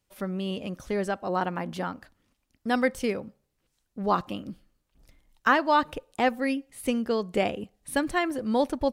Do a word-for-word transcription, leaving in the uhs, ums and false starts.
for me and clears up a lot of my junk. Number two, walking. I walk every single day, sometimes multiple